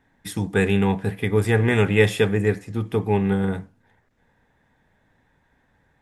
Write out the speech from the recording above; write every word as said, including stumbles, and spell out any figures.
superino, perché così almeno riesci a vederti tutto con,